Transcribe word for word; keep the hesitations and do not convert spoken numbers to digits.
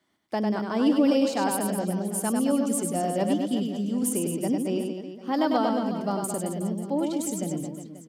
ತನ್ನ ಐಹೊಳೆ ಶಾಸನವನ್ನು ಸಂಯೋಜಿಸಿದ ರವಿಕೀರ್ತಿಯೂ ಸೇರಿದಂತೆ ಹಲವಾರು ವಿದ್ವಾಂಸರನ್ನು ಪೋಷಿಸಿದನು.